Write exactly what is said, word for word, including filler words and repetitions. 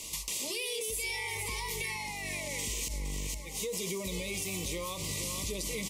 We Stand Under! The kids are doing an amazing job. Just